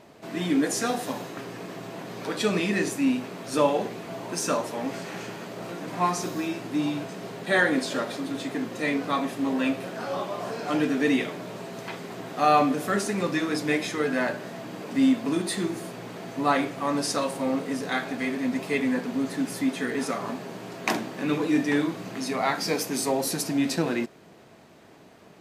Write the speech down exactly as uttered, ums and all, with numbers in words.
the unit cell phone. What you'll need is the Zoll, the cell phone, and possibly the pairing instructions, which you can obtain probably from a link under the video. Um, the first thing you'll do is make sure that the Bluetooth light on the cell phone is activated, indicating that the Bluetooth feature is on. And then what you do is you'll access the Zoll system utility.